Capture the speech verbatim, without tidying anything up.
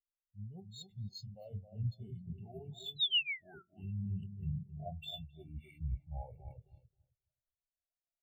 Nooks can survive winter indoors or in an observation hive.